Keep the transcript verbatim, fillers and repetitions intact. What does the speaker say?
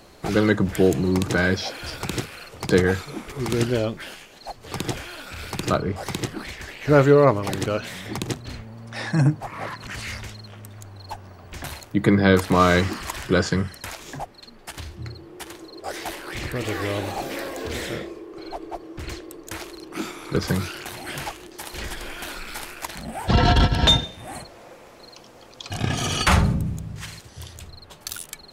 I'm gonna make a bolt move, dash. There. You go down. Slightly. Can I have your armor when you die? You can have my blessing. Can I have your armor? Blessing.